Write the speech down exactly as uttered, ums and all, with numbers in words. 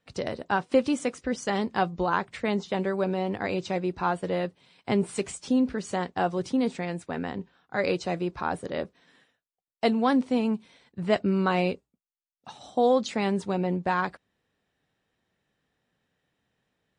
Uh, fifty-six percent of Black transgender women are H I V positive, and sixteen percent of Latina trans women are H I V positive. And one thing that might hold trans women back